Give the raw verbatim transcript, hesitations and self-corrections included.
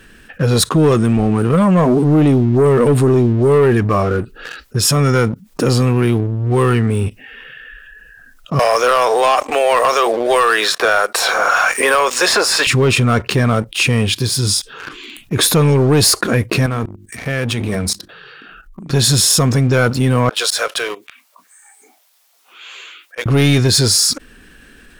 as a school at the moment, but I'm not really wor- overly worried about it. There's something that doesn't really worry me. Oh, there are a lot more other worries that, uh, you know, this is a situation I cannot change. This is external risk I cannot hedge against. This is something that, you know, I just have to agree. This is